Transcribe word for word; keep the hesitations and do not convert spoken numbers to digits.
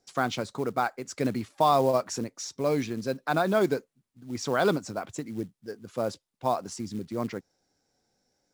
franchise quarterback, it's going to be fireworks and explosions. And and I know that we saw elements of that, particularly with the, the first part of the season with DeAndre